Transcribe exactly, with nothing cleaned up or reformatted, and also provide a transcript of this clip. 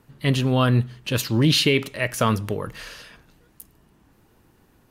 Engine one just reshaped Exxon's board.